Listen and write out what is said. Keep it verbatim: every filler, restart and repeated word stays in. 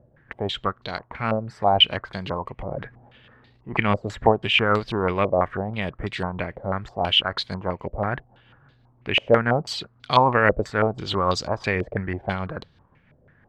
facebook.com slash evangelicalpod. You can also support the show through a love offering at patreon.com slash evangelicalpod. The show notes, all of our episodes, as well as essays can be found at